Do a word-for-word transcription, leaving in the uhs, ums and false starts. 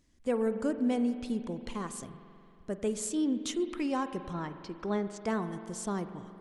There were a good many people passing, but they seemed too preoccupied to glance down at the sidewalk.